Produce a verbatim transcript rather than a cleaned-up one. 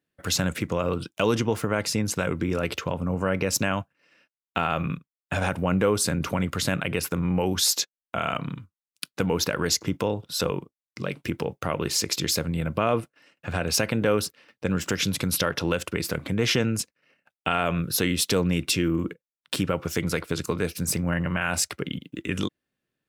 percent of people el- eligible for vaccines, so that would be like twelve and over, I guess now, um, have had one dose, and twenty percent, I guess the most, um, the most at risk people. So like people probably sixty or seventy and above have had a second dose. Then restrictions can start to lift based on conditions. Um, so you still need to keep up with things like physical distancing, wearing a mask, but it,